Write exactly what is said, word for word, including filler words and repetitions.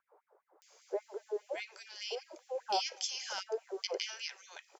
Rangoon Lane, A M K Hub, and Elliott Road.